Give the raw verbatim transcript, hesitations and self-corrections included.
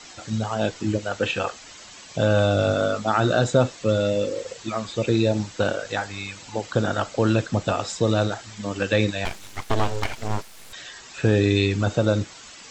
في النهاية كلنا بشر. آه، مع الأسف آه، العنصرية مت- يعني ممكن أن أقول لك متأصلة، نحن لدينا يعني مثلا في مثلا